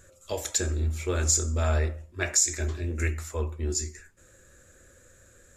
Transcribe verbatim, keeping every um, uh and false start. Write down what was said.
Often influenced by Mexican and Greek folk music.